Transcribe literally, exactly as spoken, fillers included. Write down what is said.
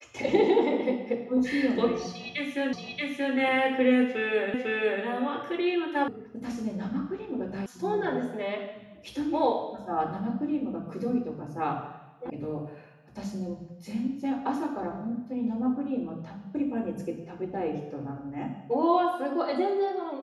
美味しいよ美味ね。しいですよ美味しいですよね、クレープ。プ生クリームた私ね、生クリームが大好きそうなんでなんだよ。すね。人によもってはさ、生クリームがくどいとかさ、だけど、私ね、全然朝からほんとに生クリームをたっぷりパンにつけて食べたい人なのね。おお、すごい。え、全然その